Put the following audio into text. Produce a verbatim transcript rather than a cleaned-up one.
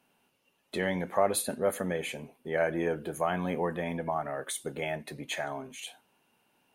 During the Protestant Reformation, the idea of divinely ordained monarchs began to be challenged.